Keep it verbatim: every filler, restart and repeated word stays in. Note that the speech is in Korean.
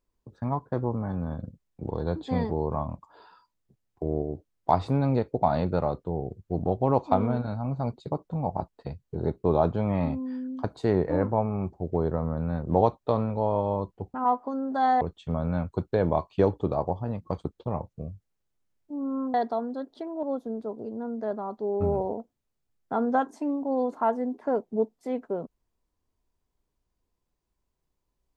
생각해보면은 뭐 응, 여자친구랑 뭐 맛있는 게 꼭 아니더라도 뭐 먹으러 응, 가면은 항상 찍었던 것 같아. 그게 또 나중에 음, 같이 응. 앨범 보고 이러면은 먹었던 것도 아, 근데, 그렇지만은 그때 막 기억도 나고 하니까 좋더라고. 음, 내 남자친구로 준 적 있는데, 응. 나도 남자친구 사진 특 못 찍음.